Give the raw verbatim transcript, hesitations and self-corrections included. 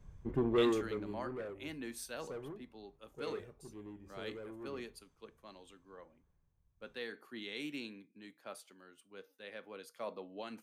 entering the market, and new sellers, people, affiliates, right? Affiliates of ClickFunnels are growing, but they are creating new customers with, they have what is called the one